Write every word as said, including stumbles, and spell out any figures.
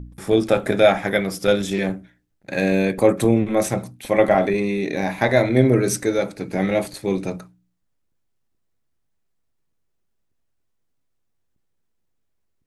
طفولتك كده حاجة نوستالجيا. آه، كرتون مثلا كنت بتتفرج عليه، آه، حاجة ميموريز كده كنت بتعملها في طفولتك.